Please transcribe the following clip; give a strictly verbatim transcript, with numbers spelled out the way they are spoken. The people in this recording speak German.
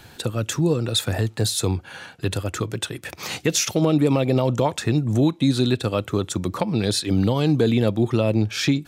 Literatur und das Verhältnis zum Literaturbetrieb. Jetzt stromern wir mal genau dorthin, wo diese Literatur zu bekommen ist, im neuen Berliner Buchladen She